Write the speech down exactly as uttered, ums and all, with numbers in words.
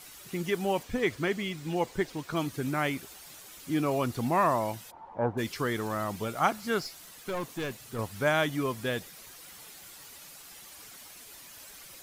can get more picks. Maybe more picks will come tonight, you know, and tomorrow as they trade around. But I just felt that the value of that